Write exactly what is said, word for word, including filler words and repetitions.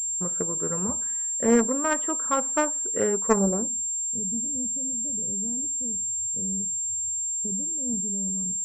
bu durumu. Eee, bunlar çok hassas, eee, konular. Eee, bizim ülkemizde de özellikle, eee, kadınla ilgili olan